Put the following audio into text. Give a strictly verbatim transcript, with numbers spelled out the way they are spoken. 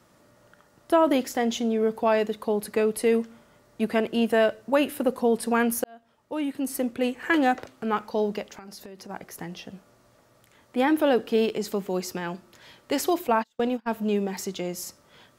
Dial the extension you require the call to go to. You can either wait for the call to answer, or you can simply hang up and that call will get transferred to that extension. The envelope key is for voicemail. This will flash when you have new messages.